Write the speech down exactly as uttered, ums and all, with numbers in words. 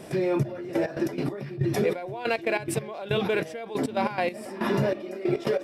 If I want, I could add some a little bit of treble to the highs.